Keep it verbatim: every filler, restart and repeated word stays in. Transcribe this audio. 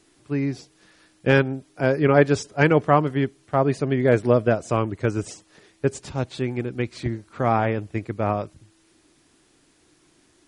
please. And, uh, you know, I just, I know probably, probably some of you guys love that song because it's, it's touching and it makes you cry and think about